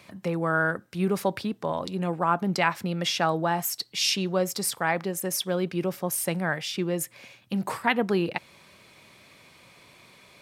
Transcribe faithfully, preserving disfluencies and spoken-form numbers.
They were beautiful people. You know, Robin Daphne Michelle West, she was described as this really beautiful singer. She was incredibly